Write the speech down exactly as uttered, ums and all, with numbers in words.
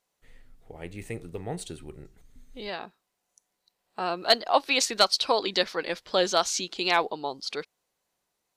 Why do you think that the monsters wouldn't? Yeah. Um, and obviously that's totally different if players are seeking out a monster.